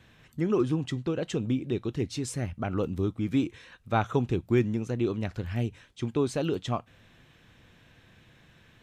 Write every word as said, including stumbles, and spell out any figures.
Những nội dung chúng tôi đã chuẩn bị để có thể chia sẻ, bàn luận với quý vị, và không thể quên những giai điệu âm nhạc thật hay chúng tôi sẽ lựa chọn